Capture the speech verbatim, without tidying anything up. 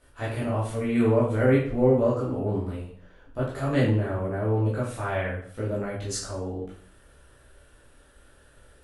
I can offer you a very poor welcome only, but come in now, and I will make a fire, for the night is cold."